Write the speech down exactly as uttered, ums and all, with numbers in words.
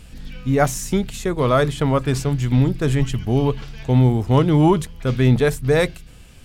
E assim que chegou lá, ele chamou a atenção de muita gente boa, como Ronnie Wood, também Jeff Beck